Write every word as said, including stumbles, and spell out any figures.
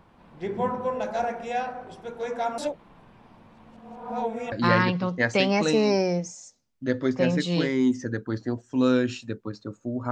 Report को नकारा किया, उस पे कोई काम não. E aí Ah, depois então tem a tem sequência. esses. Depois tem a Entendi. sequência, depois tem o flush, depois tem o full